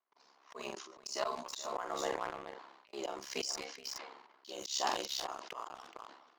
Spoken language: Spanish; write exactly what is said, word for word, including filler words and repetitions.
fue influenciado por su hermano menor, Aidan Fisher, quien ya ya actuaba.